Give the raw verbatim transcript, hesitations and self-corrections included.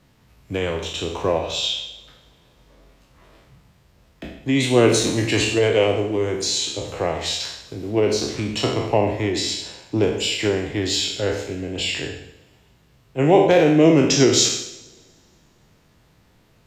nailed to a cross. These words that we've just read are the words of Christ, and the words that he took upon his lips during his earthly ministry. And what better moment to have